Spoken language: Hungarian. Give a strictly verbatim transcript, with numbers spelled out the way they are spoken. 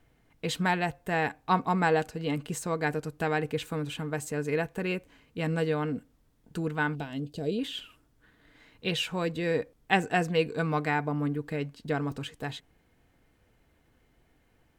és mellette, am- amellett, hogy ilyen kiszolgáltatottá válik, és folyamatosan veszi az életterét, ilyen nagyon durván bántja is, és hogy ez, ez még önmagában mondjuk egy gyarmatosítás.